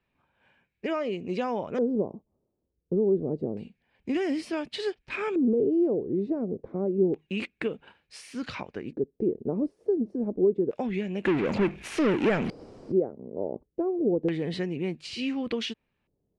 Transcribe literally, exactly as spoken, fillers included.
林芳仪，你教我那是什么？我说我为什么要教你？你的意思啊，就是他没有让他有一个思考的一个点，然后甚至他不会觉得哦，原来那个人会这样想哦。当我的人生里面几乎都是